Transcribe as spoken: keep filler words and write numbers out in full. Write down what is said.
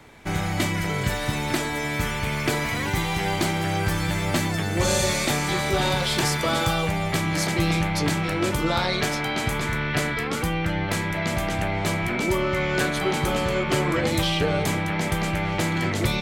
Smile, you speak to me with light. Your words reverberation.